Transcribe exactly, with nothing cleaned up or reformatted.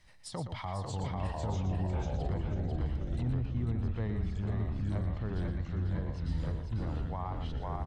So powerful, so powerful, so in a healing space, as per, as per, washed, washed.